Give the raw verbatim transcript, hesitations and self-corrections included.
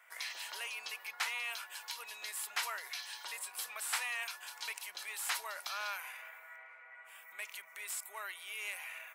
Lay a nigga down, putting in some work. Listen to my sound, make your bitch squirt, uh. Make your bitch squirt, yeah.